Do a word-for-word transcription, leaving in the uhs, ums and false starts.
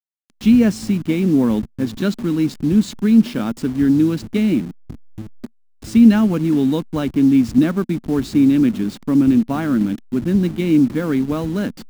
G S C Game World has just released new screenshots of your newest game. See now what you will look like in these never-before-seen images from an environment within the game very well lit.